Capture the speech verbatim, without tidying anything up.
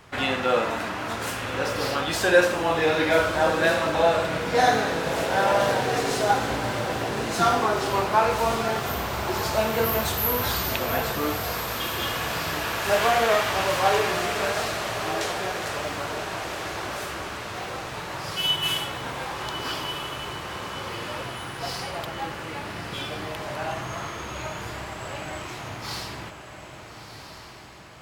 And uh, that's the one. You said that's the one the other guy from Alabama bought? Yeah. Uh, this is uh, someone from California. This is Engelmann spruce. Nice spruce. My brother of a buyer in the U S.